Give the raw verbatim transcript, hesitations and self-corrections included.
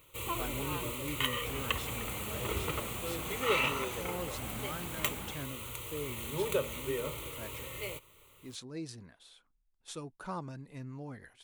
by one of the leading jurists in the calls nine out of ten of the failures of legal profession is laziness, so common in lawyers.